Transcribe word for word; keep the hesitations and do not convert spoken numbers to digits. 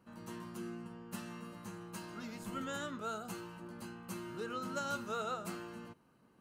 Please remember, little lover,